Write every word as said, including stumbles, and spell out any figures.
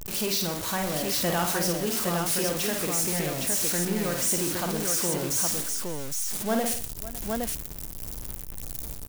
Vocational pilot that offers a week-long field trip experience for New York City public schools. One of one of